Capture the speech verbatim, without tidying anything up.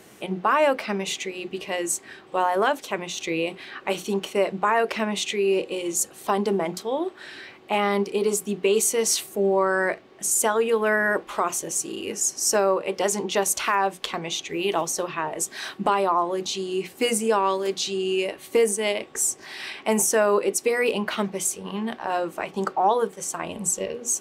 in biochemistry because while I love chemistry, I think that biochemistry is fundamental and it is the basis for cellular processes. So it doesn't just have chemistry, it also has biology, physiology, physics. And so it's very encompassing of, I think, all of the sciences.